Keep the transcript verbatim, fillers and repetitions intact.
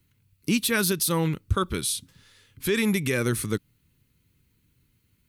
Each has its own purpose, fitting together for the